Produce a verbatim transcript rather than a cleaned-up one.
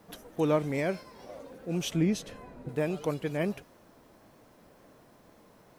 Polar Meer umschließt den Kontinent